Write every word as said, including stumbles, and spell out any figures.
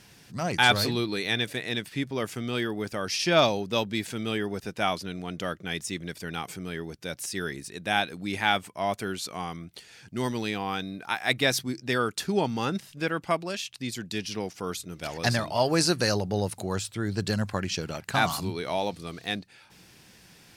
nights, absolutely. Right? And if and if people are familiar with our show, they'll be familiar with A Thousand and One Dark Nights, even if they're not familiar with that series. That we have authors um, normally on. I, I guess we there are two a month that are published. These are digital first novellas, and they're and, always available, of course, through the dinner party show dot com. Absolutely, all of them. And